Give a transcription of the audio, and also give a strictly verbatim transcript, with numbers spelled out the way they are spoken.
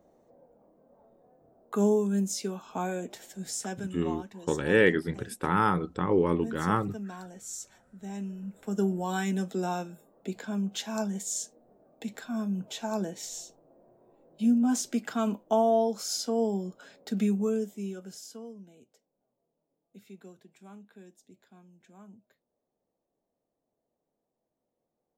Go rinse your heart through seven waters, colegas, emprestado, tal, ou alugado. The malice, then for the wine of love, become chalice, become chalice. You must become all soul to be worthy of a soulmate. If you go to drunkards, become drunk.